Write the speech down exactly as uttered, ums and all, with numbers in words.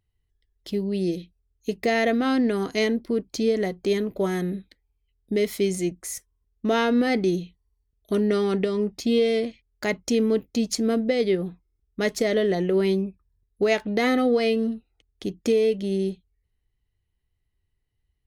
ki wiye. I kare ma onongo en pud tye latin kwan me physics. Muhammadi onongo dong tye ka timo tic mabeco macalo lalweny wek dano weng kitegi.